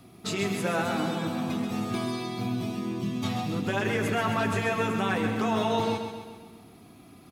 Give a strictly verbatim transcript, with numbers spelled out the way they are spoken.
Ну, Дарья, знамо дело, знает толк.